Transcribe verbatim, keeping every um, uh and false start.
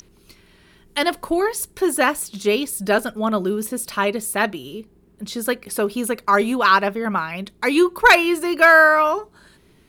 And of course, possessed Jace doesn't want to lose his tie to Sebi. And she's like, so he's like, are you out of your mind? Are you crazy, girl?